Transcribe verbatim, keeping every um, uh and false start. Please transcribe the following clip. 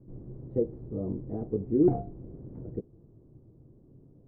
take some apple juice.